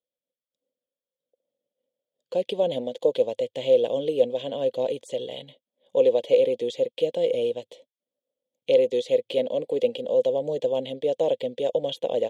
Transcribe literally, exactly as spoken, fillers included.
Kaikki vanhemmat kokevat, että heillä on liian vähän aikaa itselleen, olivat he erityisherkkiä tai eivät. Erityisherkkien on kuitenkin oltava muita vanhempia tarkempia omasta ajastaan.